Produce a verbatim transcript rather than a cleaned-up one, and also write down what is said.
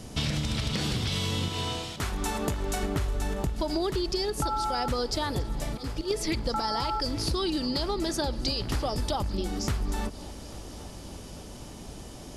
For more details, subscribe our channel and please hit the bell icon so you never miss an update from top news.